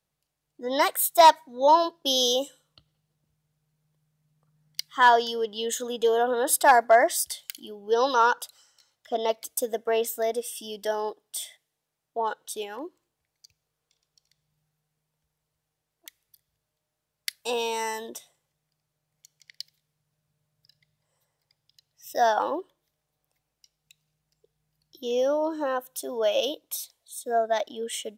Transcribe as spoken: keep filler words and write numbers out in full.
The next step won't be how you would usually do it on a Starburst. You will not connect it to the bracelet if you don't want to. And so you have to wait, so that you should